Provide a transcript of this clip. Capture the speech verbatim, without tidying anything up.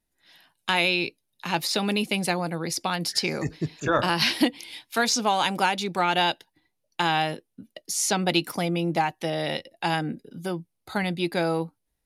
I have so many things I want to respond to. Sure. Uh, first of all, I'm glad you brought up uh, somebody claiming that the um, the Pernambuco